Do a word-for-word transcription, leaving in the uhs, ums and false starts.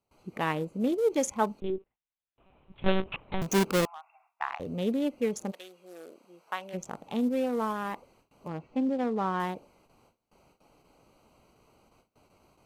guys, maybe just help you take a deeper look inside. Maybe if you're somebody who you find yourself angry a lot or offended a lot,